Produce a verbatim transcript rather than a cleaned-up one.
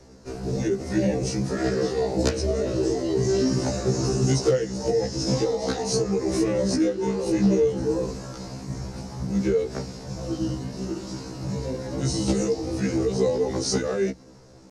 This thing is going, we got some of the fans, we got the female, we got, this is a hell of a video, that's all I'm gonna say. I ain't